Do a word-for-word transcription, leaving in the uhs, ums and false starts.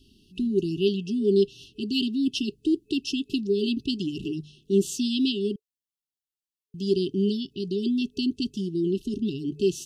culture, religioni e dare voce a tutto ciò che vuole impedirlo, insieme a dire no ad ogni tentativo uniformante